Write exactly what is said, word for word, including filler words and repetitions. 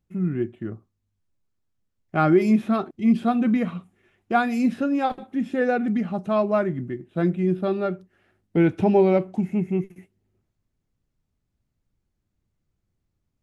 üretiyor. Yani ve insan insanda bir yani insanın yaptığı şeylerde bir hata var gibi. Sanki insanlar böyle tam olarak kusursuz.